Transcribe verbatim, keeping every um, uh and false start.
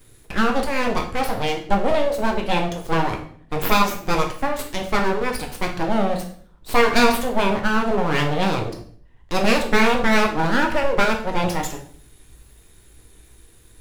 I returned that presently the winnings will begin to flow in, and says that at first a fellow must expect to lose, so as to win all the more in the end, and that by and by will all come back with interest.